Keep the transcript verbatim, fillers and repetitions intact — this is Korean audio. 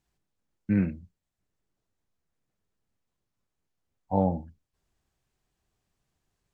음, 어,